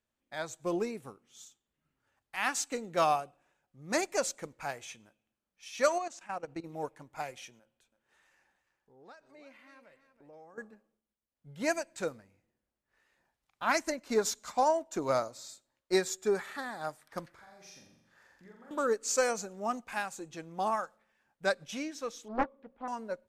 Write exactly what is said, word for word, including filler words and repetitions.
as believers, asking God, make us compassionate. Show us how to be more compassionate. Let me have it, Lord. Give it to me. I think His call to us is to have compassion. You remember it says in one passage in Mark that Jesus looked upon the